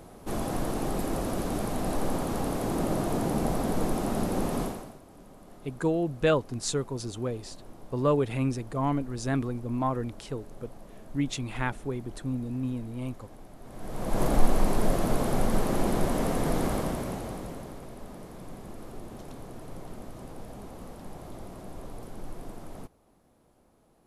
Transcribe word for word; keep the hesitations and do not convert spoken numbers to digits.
A gold belt encircles his waist. Below it hangs a garment resembling the modern kilt, but reaching halfway between the knee and the ankle.